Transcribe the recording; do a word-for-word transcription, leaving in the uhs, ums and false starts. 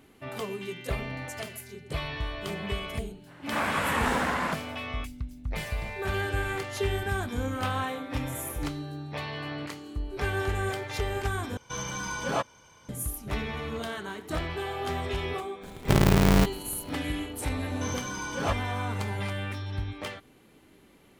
Pull you don't text you don't indicate Managing on a rise Managing on a miss you and I don't know anymore Kiss me to the ground